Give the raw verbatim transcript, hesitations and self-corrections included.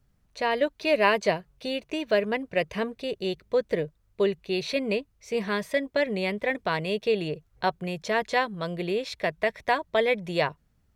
चालुक्य राजा कीर्तिवर्मन प्रथम के एक पुत्र, पुलकेशिन ने सिंहासन पर नियंत्रण पाने के लिए अपने चाचा मंगलेश का तख्ता पलट दिया।